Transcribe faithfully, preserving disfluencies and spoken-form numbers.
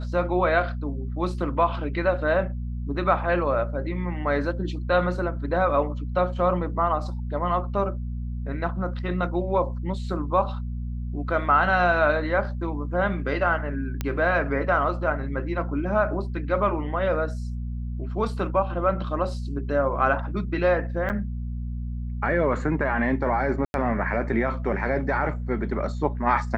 نفسها جوه يخت وفي وسط البحر كده، فاهم؟ بتبقى حلوه. فدي من المميزات اللي شفتها مثلا في دهب، او شفتها في شرم بمعنى اصح كمان اكتر. ان احنا دخلنا جوه في نص البحر، وكان معانا اليخت، وفاهم بعيد عن الجبال، بعيد عن قصدي عن المدينه كلها، وسط الجبل والميه بس. وفي وسط البحر بقى انت خلاص بتاعه على حدود بلاد، فاهم؟ ايوه، بس انت يعني انت لو عايز مثلا رحلات اليخت والحاجات دي، عارف بتبقى السخنه احسن